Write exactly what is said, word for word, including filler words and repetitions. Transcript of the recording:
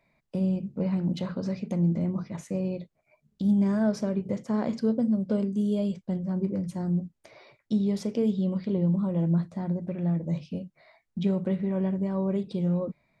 eh, pues hay muchas cosas que también tenemos que hacer. Y nada, o sea, ahorita está, estuve pensando todo el día y pensando y pensando. Y yo sé que dijimos que lo íbamos a hablar más tarde, pero la verdad es que yo prefiero hablar de ahora y quiero